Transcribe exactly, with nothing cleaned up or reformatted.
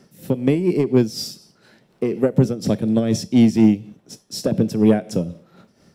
For me, it was, it represents like a nice, easy step into Reactor.